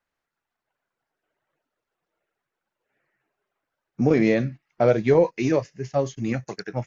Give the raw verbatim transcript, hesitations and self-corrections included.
Muy bien. A ver, yo he ido bastante a Estados Unidos porque tengo